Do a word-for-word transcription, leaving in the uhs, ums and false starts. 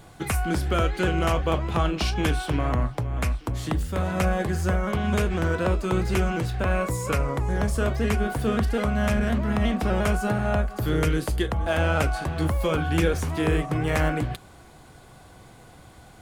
Willst mich betteln, aber puncht nicht mal. Schiefer Gesang wird mit Autotune nicht besser. Ich hab die Befürchtung, dein Brain versagt. Fühl dich geehrt, du verlierst gegen Yannick.